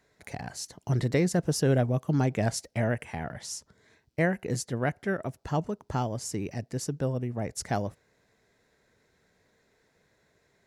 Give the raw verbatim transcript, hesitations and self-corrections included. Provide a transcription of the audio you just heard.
Cast. On today's episode, I welcome my guest, Eric Harris. Eric is Director of Public Policy at Disability Rights California.